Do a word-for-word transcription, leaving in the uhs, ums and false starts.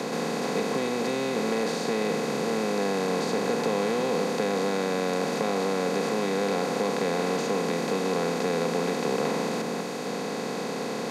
e quindi messi in seccatoio per far defluire l'acqua che hanno assorbito durante la bollitura.